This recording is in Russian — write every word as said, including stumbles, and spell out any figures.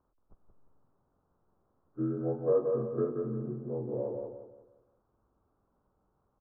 Перемотать на пять минут назад.